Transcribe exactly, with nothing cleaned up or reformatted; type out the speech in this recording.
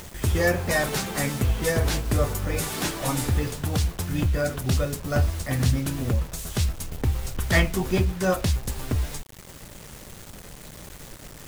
Share tabs and share with your friends on Facebook, Twitter, Google Plus and many more. And to get the